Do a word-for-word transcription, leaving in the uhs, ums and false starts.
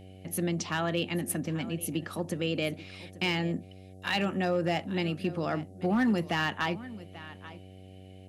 It's a mentality, and it's something that needs to be cultivated. And I don't know that many people are born with that. I